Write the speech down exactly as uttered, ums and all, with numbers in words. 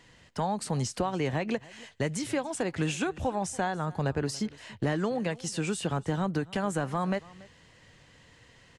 son histoire, les règles, la différence avec le jeu provençal, hein, qu'on appelle aussi la longue, hein, qui se joue sur un terrain de quinze à vingt mètres.